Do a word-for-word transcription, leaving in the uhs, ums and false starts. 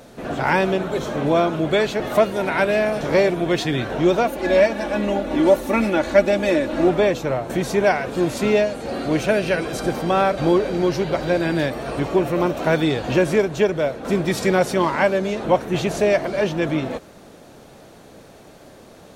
عامل ومباشر فضلا على غير مباشرين. يضاف إلى هذا أنه يوفر لنا خدمات مباشرة في سلع تونسية ويشجع الاستثمار الموجود بحذانا هنا يكون في المنطقة هذه. جزيرة جربة تين ديستيناسيون عالمية، وقت يجي السائح الأجنبي